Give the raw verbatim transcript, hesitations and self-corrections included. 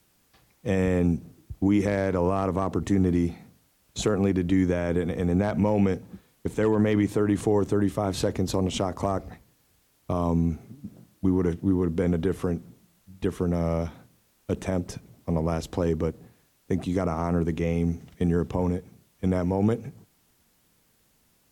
And we had a lot of opportunity, certainly, to do that. And, and in that moment, if there were maybe thirty-four, thirty-five seconds on the shot clock, um, we would have we would have been a different different uh, attempt on the last play. But I think you got to honor the game and your opponent in that moment.